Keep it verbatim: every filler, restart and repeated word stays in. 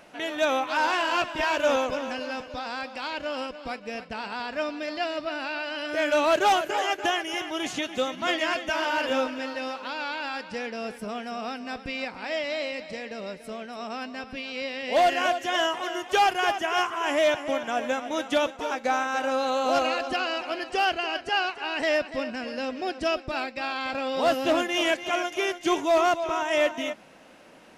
मिलो आ प्यारो पुनल पगारो पगदारो मिलो जड़ो रोजा धनी मुर्शिदो मयादारो मिलो आ जड़ो सोनो नबी है जड़ो सोनो नबी ओ राजा उन जो राजा आहे पुनल मुझो पगारो ओ राजा उन जो राजा आहे पुनल मुझो पगारो ओ सोनी कलगी चुगो पाए दी